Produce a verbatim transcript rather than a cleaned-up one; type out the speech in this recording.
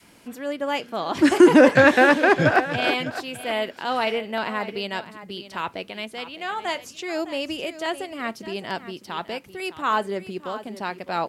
It's really delightful. And she said, oh, I didn't know it had to be an upbeat topic. And I said, you know, that's true. Maybe it doesn't have to be an upbeat topic. Three positive people can talk about